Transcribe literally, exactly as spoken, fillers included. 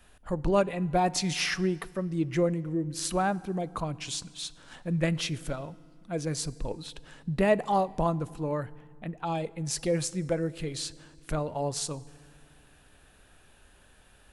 Her blood and Batsy's shriek from the adjoining room swam through my consciousness, and then she fell, as I supposed, dead up on the floor, and I, in scarcely better case, fell also.